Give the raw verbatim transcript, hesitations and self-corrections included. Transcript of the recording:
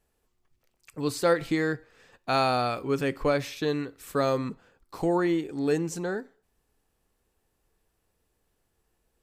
We'll start here uh, with a question from Corey Linsner.